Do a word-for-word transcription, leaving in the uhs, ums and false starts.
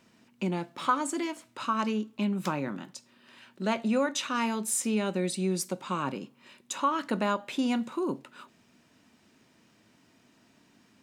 In a positive potty environment, let your child see others use the potty. Talk about pee and poop.